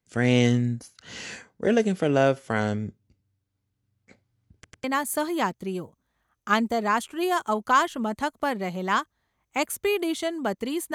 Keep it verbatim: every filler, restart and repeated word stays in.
friends. We're looking for love from એના સહયાત્રીઓ, આંતરરાષ્ટ્રીય અવકાશ મથક પર રહેલા એક્સપિડિશન બત્રીસના